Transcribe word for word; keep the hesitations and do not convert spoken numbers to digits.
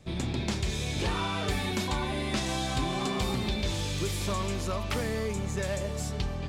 With songs of praises